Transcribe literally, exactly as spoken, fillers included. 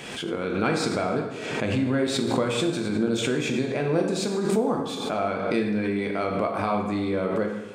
Uh, nice about it. Uh, he raised some questions, his administration did, and led to some reforms uh, in the uh, how the uh,